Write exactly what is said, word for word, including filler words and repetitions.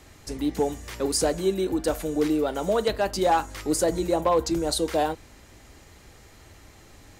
ndipo usajili utafunguliwa. Na moja kati ya usajili ambao timu ya soka ya